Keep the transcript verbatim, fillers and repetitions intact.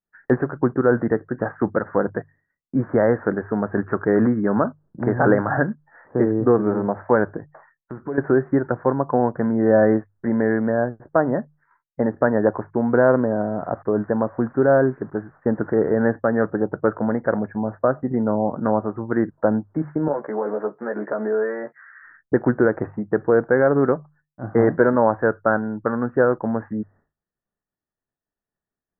El choque cultural directo ya es súper fuerte. Y si a eso le sumas el choque del idioma, que uh-huh. es alemán, sí, es dos sí. veces más fuerte. Entonces, por eso, de cierta forma, como que mi idea es primero irme a España. En España ya acostumbrarme a, a todo el tema cultural, que pues siento que en español pues ya te puedes comunicar mucho más fácil y no, no vas a sufrir tantísimo, aunque igual vas a tener el cambio de, de cultura que sí te puede pegar duro, eh, pero no va a ser tan pronunciado como si